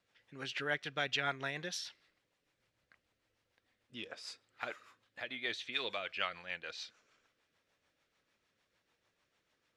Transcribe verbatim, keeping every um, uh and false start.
and was directed by John Landis. Yes. How how do you guys feel about John Landis?